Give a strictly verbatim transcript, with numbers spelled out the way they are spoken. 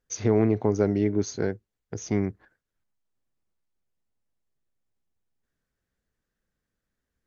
se reúne com os amigos, é, assim,